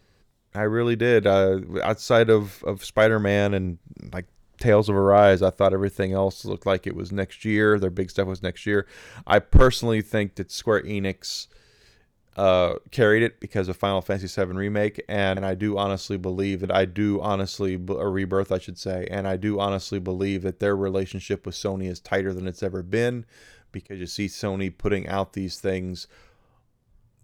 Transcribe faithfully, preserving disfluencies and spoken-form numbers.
I really did. Uh, outside of, of Spider-Man and like Tales of Arise, I thought everything else looked like it was next year. Their big stuff was next year. I personally think that Square Enix uh, carried it because of Final Fantasy seven Remake, and, and I do honestly believe that I do honestly, a Rebirth I should say, and I do honestly believe that their relationship with Sony is tighter than it's ever been, because you see Sony putting out these things